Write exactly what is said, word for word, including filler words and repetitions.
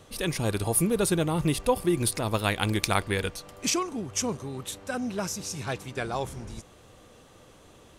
entscheidet, hoffen wir, dass ihr danach nicht doch wegen Sklaverei angeklagt werdet. Schon gut, schon gut. Dann lasse ich sie halt wieder laufen, die...